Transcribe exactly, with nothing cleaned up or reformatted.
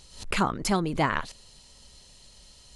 Come, tell me that.